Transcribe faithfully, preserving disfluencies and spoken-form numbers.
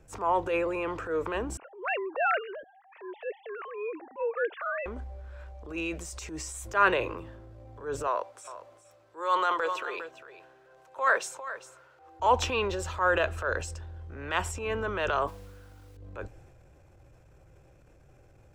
small daily improvements over time leads to stunning results. Rule number three. Of course, all change is hard at first, messy in the middle, but